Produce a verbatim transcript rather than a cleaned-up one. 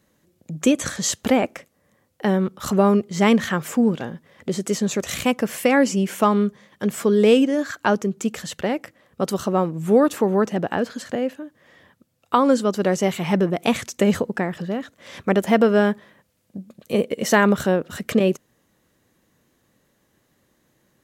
dit gesprek um, gewoon zijn gaan voeren. Dus het is een soort gekke versie van een volledig authentiek gesprek, wat we gewoon woord voor woord hebben uitgeschreven. Alles wat we daar zeggen, hebben we echt tegen elkaar gezegd. Maar dat hebben we samen ge- gekneed.